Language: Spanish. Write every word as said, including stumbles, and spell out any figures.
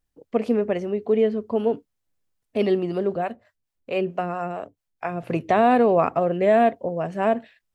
porque me parece muy curioso cómo en el mismo lugar él va a fritar o a hornear o a asar